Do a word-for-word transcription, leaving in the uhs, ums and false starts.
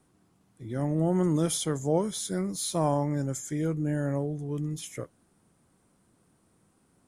A young woman lifts her voice in song in a field near an old wooden structure.